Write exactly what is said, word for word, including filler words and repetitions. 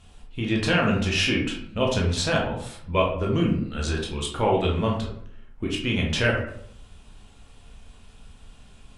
He determined to shoot, not himself, but the moon, as it was called in London, which being in Cherry.